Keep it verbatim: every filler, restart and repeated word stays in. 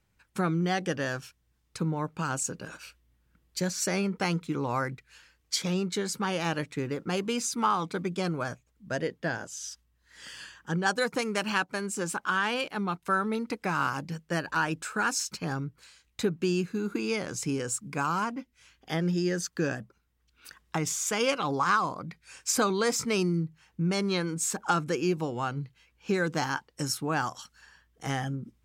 from negative to more positive. Just saying thank you, Lord, changes my attitude. It may be small to begin with, but it does. Another thing that happens is I am affirming to God that I trust him to be who he is. He is God and he is good. I say it aloud, so listening minions of the evil one hear that as well. And